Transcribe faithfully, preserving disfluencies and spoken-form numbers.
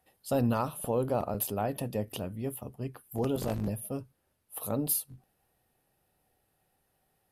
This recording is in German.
Sein Nachfolger als Leiter der Klavierfabrik wurde sein Neffe Franz.